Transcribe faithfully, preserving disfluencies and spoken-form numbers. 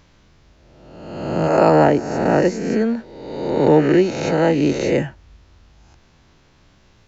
один добрый человече